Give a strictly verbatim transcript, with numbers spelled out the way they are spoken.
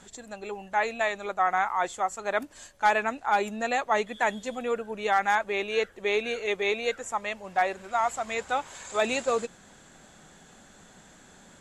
ലഭിച്ചിരുന്നെങ്കിലും ഉണ്ടായില്ല എന്നുള്ളതാണ് ആശ്വാസകരം. കാരണം ഇന്നലെ വൈകിട്ട് അഞ്ചു മണിയോടുകൂടിയാണ് വേലിയേറ്റ വേലി വേലിയേറ്റ സമയം ഉണ്ടായിരുന്നത്. ആ സമയത്ത് വലിയ തോതിൽ